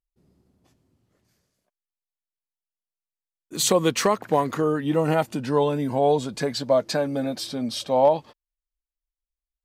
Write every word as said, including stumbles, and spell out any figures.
So the truck bunker, you don't have to drill any holes. It takes about ten minutes to install.